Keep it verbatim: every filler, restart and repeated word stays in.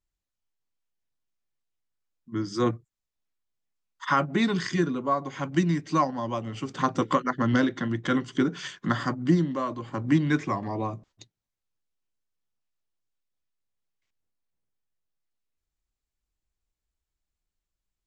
بالظبط. حابين الخير لبعض وحابين يطلعوا مع بعض. انا شفت حتى القائد احمد مالك كان بيتكلم في كده، احنا حابين بعض وحابين نطلع مع بعض.